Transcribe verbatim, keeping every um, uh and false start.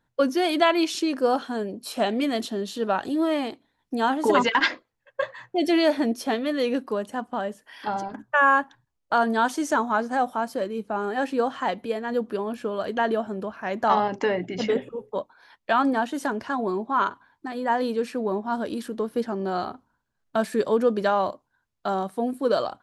我觉得意大利是一个很全面的城市吧，因为你要是想，国家。那就是很全面的一个国家，不好意思，就是嗯，它，呃，你要是想滑雪，它有滑雪的地方；要是有海边，那就不用说了，意大利有很多海岛，嗯，对，的特别确。舒服。然后你要是想看文化，那意大利就是文化和艺术都非常的，呃，属于欧洲比较呃丰富的了。